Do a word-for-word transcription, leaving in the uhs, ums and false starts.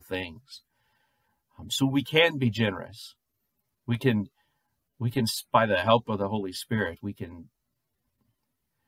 things. Um, so we can be generous. We can, we can, by the help of the Holy Spirit, we can